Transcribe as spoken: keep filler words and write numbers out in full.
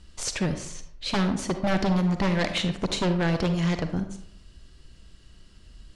Stress, she answered, nodding in the direction of the two riding ahead of us.